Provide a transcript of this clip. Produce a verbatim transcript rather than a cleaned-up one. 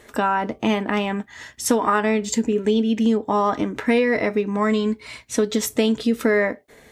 God, and I am so honored to be leading you all in prayer every morning. So just thank you for